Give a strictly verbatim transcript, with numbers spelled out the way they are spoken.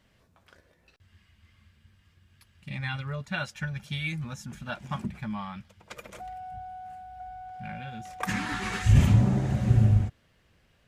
Okay, now the real test. Turn the key and listen for that pump to come on. There it is.